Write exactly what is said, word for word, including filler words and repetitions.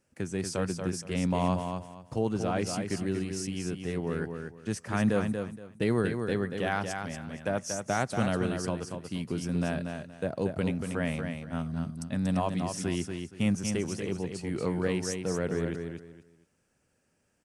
because they started, they started this game, game off, off cold as ice. You could really see that they were just kind of they were they were, they were gassed, man. Like that's that's, that's when I really saw the fatigue was in that that opening frame. Um, and then obviously Kansas State was able to erase the Red Raiders.